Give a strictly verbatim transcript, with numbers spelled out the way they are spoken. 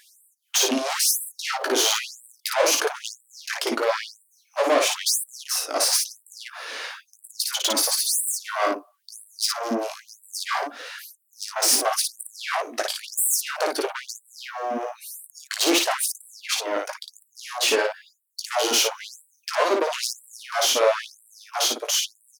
Czyli jest tak, że troszkę takiego, no właśnie, które często stosują samą takich, które gdzieś tam właśnie takie zdjęcie towarzyszą. To chyba nasze, nasze potrzeby.